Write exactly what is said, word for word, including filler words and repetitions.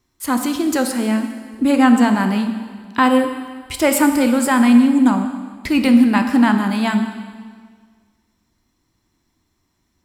सासे हिन्जावसाया भेगान जानानै आरो फिथाइ सामथाइल' जानायनि उनाव थैदों होनना खोनानानै आं